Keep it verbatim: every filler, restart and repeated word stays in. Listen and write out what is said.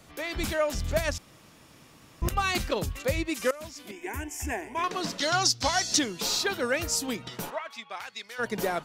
Baby girl's best. Michael, baby girl's fiance. Mama's Girls Part two, Sugar Ain't Sweet. Brought to you by the American Diabetes